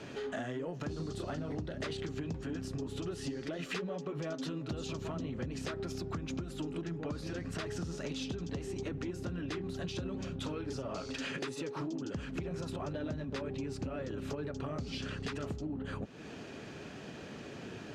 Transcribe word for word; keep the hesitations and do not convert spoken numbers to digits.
Ey, yo, wenn du mit so einer Runde echt gewinnen willst, musst du das hier gleich viermal bewerten. Das ist schon funny, wenn ich sag, dass du cringe bist und du den Boys direkt zeigst, dass es echt stimmt. A C R B ist deine Lebenseinstellung, toll gesagt, ist ja cool. Wie lang sagst du an, allein im Boy, die ist geil, voll der Punch, die darf gut.